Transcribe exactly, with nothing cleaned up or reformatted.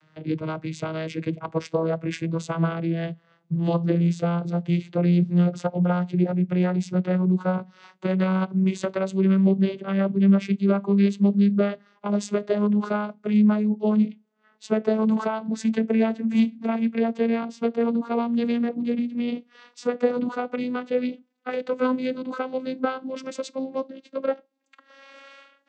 Je to napísané, že keď apoštolia prišli do Samárie, modlili sa za tých, ktorí sa obrátili, aby prijali Svätého Ducha. Teda my sa teraz budeme modliť a ja budem našich divákov viesť modlitbe, ale Svätého Ducha prijímajú oni. Svätého Ducha musíte prijať vy, drahí priatelia. Svätého Ducha vám nevieme udeliť my. Svätého Ducha prijímate vy. A je to veľmi jednoduchá modlitba. Môžeme sa spolu modliť, dobre?